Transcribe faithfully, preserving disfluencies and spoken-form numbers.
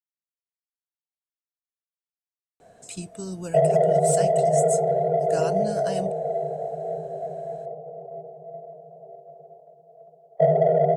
People were a couple of cyclists. A gardener, I am